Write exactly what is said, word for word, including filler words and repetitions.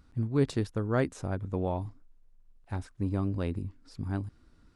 "And which is the right side of the wall?" asked the young lady, smiling.